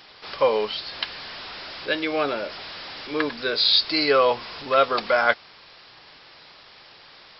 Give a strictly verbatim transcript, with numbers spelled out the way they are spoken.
post. Then you want to move this steel lever back